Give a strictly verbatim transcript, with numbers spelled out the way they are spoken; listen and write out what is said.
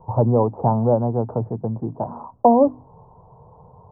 很有强的那个科学根据在。哦。